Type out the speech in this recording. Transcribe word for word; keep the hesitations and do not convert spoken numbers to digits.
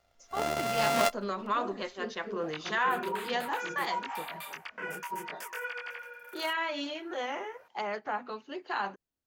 Se for seguir a rota normal do que a gente já tinha planejado, ia dar certo. E aí, né, é, tá complicado.